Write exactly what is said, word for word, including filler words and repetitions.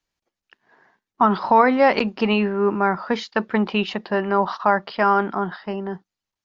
An chomhairle ag gníomhú mar chiste bronntéiseachta nó charceann an chéanna.